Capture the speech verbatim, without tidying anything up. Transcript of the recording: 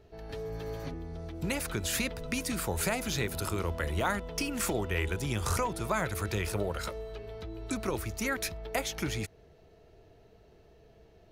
Nefkens V I P biedt u voor vijfenzeventig euro per jaar tien voordelen die een grote waarde vertegenwoordigen. U profiteert exclusief